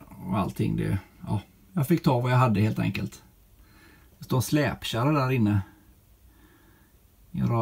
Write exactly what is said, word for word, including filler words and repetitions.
och allting. Det, ja, jag fick ta vad jag hade helt enkelt. Det står släpkärra där inne.